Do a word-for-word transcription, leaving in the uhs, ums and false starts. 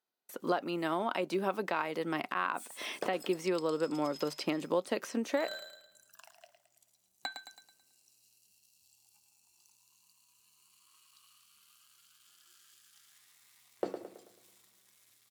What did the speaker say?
let me know. I do have a guide in my app that gives you a little bit more of those tangible tips and tricks.